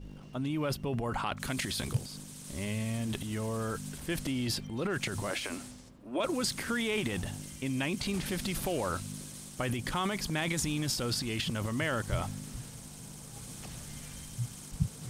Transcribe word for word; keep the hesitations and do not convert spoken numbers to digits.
on the U S Billboard Hot Country Singles. And your fifties literature question. What was created in nineteen fifty-four by the Comics Magazine Association of America?